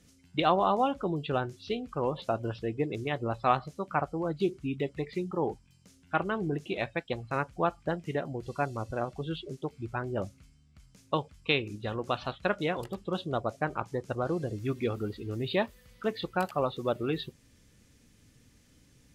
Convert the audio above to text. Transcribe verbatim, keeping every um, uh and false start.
Di awal-awal kemunculan Synchro, Stardust Legend ini adalah salah satu kartu wajib di deck-deck Synchro, karena memiliki efek yang sangat kuat dan tidak membutuhkan material khusus untuk dipanggil. Oke, jangan lupa subscribe ya untuk terus mendapatkan update terbaru dari Yu-Gi-Oh! Duelist Indonesia. Klik suka kalau Sobat Duelist suka.